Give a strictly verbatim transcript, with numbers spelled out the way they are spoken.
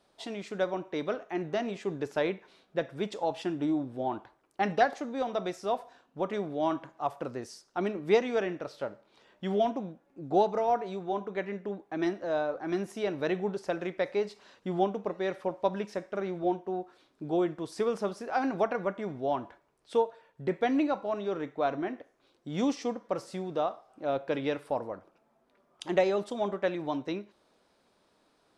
you should have on table, and then you should decide that which option do you want, and that should be on the basis of what you want after this. I mean, where you are interested. You want to go abroad, you want to get into M N C and very good salary package, you want to prepare for public sector, you want to go into civil services, I mean whatever what you want. So depending upon your requirement, you should pursue the uh, career forward. And I also want to tell you one thing,